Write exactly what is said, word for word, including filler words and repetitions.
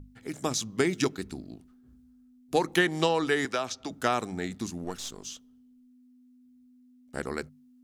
es más bello que tú. ¿Por qué no le das tu carne y tus huesos? Pero le